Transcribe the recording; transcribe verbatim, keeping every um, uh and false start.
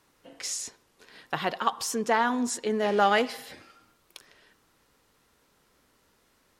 They had ups and downs in their life.